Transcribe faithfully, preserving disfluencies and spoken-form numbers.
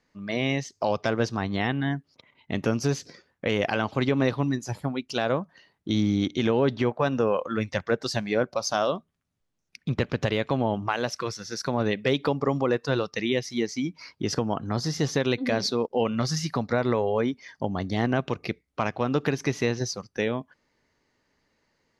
un mes o tal vez mañana. Entonces, eh, a lo mejor yo me dejo un mensaje muy claro y, y luego yo cuando lo interpreto, se envió al pasado, interpretaría como malas cosas. Es como de ve y compra un boleto de lotería así y así. Y es como, no sé si hacerle Ujú. caso o no sé si comprarlo hoy o mañana, porque ¿para cuándo crees que sea ese sorteo?